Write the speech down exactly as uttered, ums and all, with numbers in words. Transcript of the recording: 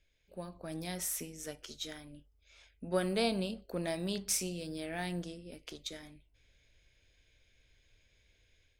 Kwa kwa nyasi za kijani. Bondeni kuna miti yenye rangi ya kijani.